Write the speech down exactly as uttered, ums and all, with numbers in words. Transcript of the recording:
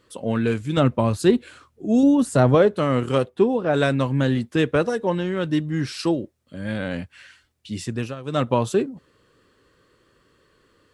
on l'a vu dans le passé, ou ça va être un retour à la normalité. Peut-être qu'on a eu un début chaud, euh, puis c'est déjà arrivé dans le passé.